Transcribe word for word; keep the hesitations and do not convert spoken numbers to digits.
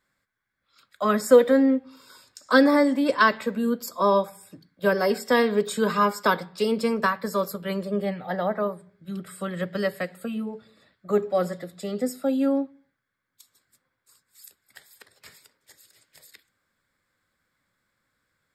or certain unhealthy attributes of your lifestyle which you have started changing, that is also bringing in a lot of beautiful ripple effect for you, good positive changes for you.